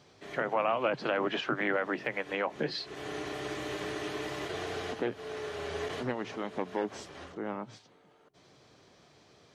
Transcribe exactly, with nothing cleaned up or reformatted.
Going well out there today. We'll just review everything in the office. Okay. I think we should link our boats, to be honest.